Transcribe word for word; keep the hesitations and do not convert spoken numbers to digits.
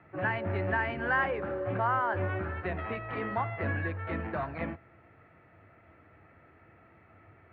ninety-nine life, cause them pick him up, them lick him down him.